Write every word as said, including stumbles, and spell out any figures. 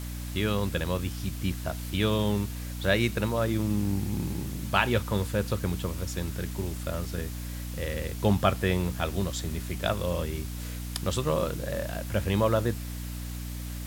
tenemos digitización, o sea, ahí tenemos ahí un, varios conceptos que muchas veces se entrecruzan, se eh, comparten algunos significados, y nosotros eh, preferimos hablar de